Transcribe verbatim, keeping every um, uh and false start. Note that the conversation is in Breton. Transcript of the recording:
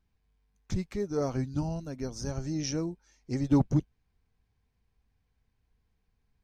Kliket war unan hag er servijoù evit ho paotr.